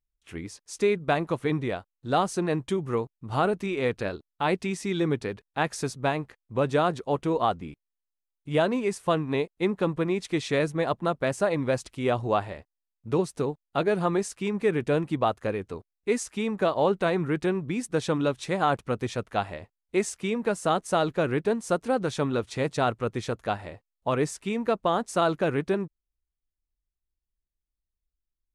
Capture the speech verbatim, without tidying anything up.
State Bank of India, Larsen and Toubro, Bharti Airtel, I T C Limited, Axis Bank, Bajaj Auto आदि। यानी इस fund ने इन companies के shares में अपना पैसा इन्वेस्ट किया हुआ है। दोस्तों, अगर हम इस स्कीम के रिटर्न की बात करें तो इस स्कीम का ऑल टाइम रिटर्न बीस दशमलव छह आठ प्रतिशत का है। इस स्कीम का सात साल का रिटर्न सत्रह दशमलव छह चार प्रतिशत का है और इस स्कीम का पाँच साल का रिटर्न